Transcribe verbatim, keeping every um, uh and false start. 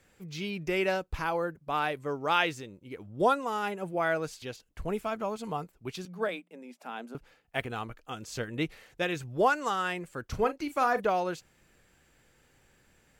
five G data powered by Verizon. You get one line of wireless, just twenty-five dollars a month, which is great in these times of economic uncertainty. That is one line for twenty-five dollars.